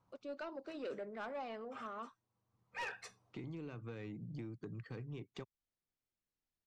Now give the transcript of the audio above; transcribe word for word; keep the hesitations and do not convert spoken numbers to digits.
Chưa có một cái dự định rõ ràng luôn hả? Kiểu như là về dự định khởi nghiệp trong